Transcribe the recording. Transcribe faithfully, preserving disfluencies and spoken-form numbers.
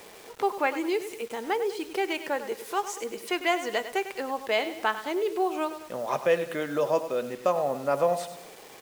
Pourquoi Linux est un magnifique cas d'école des forces et des faiblesses de la tech européenne par Rémi Bourgeot. Et on rappelle que l'Europe n'est pas en avance